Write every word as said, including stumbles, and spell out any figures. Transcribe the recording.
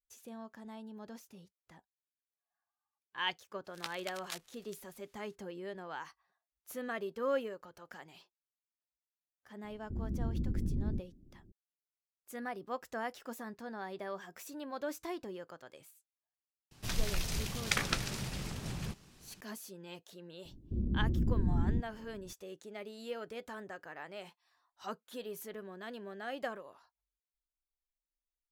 視線を金井に戻していった。明子との間をはっきりさせたいというのは、つまりどういうことかね。金井は紅茶を一口飲んでいった。つまり僕と明子さんとの間を白紙に戻したいということです。やや振り向いた。しかしね、君、明子もあんな風にしていきなり家を出たんだからね、はっきりするも何もないだろう。